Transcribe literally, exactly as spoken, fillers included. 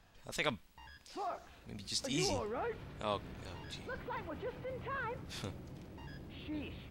I think I'm Look, maybe just are easy. You all right? Oh, oh, gee. Looks like we're just in time. Sheesh.